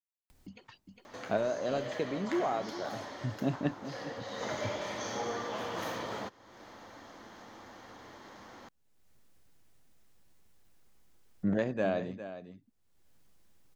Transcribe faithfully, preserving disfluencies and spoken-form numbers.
Ela, ela diz que é bem zoado, cara. Verdade. Verdade.